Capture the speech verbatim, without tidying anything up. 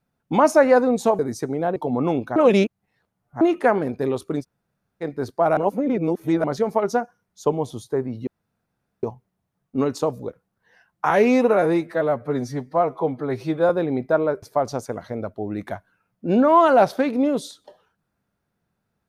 Más allá de un software diseminar como nunca, únicamente los principales para no información falsa somos usted y yo, yo, no el software. Ahí radica la principal complejidad de limitar las falsas en la agenda pública. No a las fake news.